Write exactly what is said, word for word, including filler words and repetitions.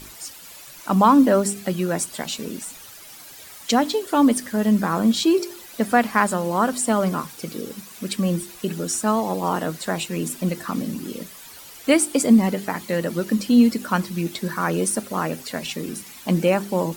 Among those are U S Treasuries. Judging from its current balance sheet, the Fed has a lot of selling off to do, which means it will sell a lot of Treasuries in the coming year. This is another factor that will continue to contribute to higher supply of Treasuries and therefore